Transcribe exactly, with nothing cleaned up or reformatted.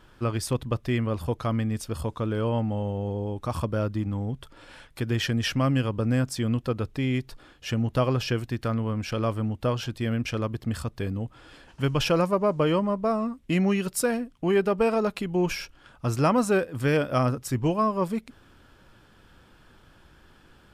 להריסות בתים ועל חוק קמיניץ וחוק הלאום, או ככה בעדינות, כדי שנשמע מרבני הציונות הדתית שמותר לשבת איתנו בממשלה ומותר שתהיה ממשלה בתמיכתנו, ובשלב הבא, ביום הבא, אם הוא ירצה, הוא ידבר על הכיבוש. אז למה זה, והציבור הערבי